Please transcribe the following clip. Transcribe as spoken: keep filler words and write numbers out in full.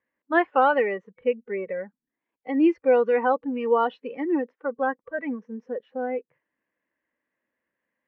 My father is a pig breeder, and these girls are helping me wash the innards for black puddings and such like."